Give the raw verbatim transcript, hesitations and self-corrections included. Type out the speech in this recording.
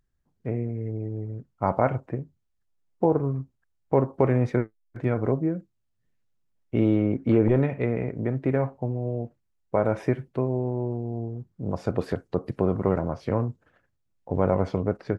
eh, aparte, por, por, por iniciativa propia, y, y bien, eh, bien tirados como para cierto, no sé, por cierto tipo de programación o para resolver